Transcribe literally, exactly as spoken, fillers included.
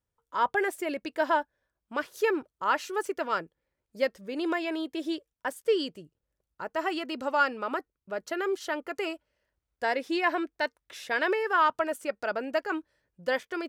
आपणस्य लिपिकः मह्यम् आश्वसितवान् यत् विनिमयनीतिः अस्ति इति, अतः यदि भवान् मम वचनं शङ्कते तर्हि अहं तत्क्षणमेव आपणस्य प्रबन्धकं द्रष्टुम्